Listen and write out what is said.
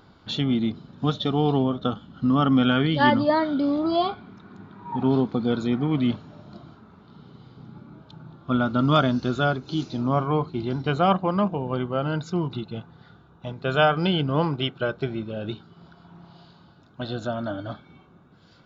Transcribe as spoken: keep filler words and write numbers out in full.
شوي دي اوس چې ورو ورو ورته نور ملاویږي نو ورو ورو په ګرځېدو دي ولا د نور انتظار کی چې نور روخي انتظار خو نه خو غریبانان څه وکړي که انتظار نه وي نو هم دی پراته دي دا دي جزانا نه